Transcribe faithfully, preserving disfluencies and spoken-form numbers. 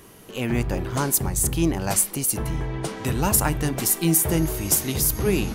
area to enhance my skin elasticity. The last item is Instant Facelift Spray.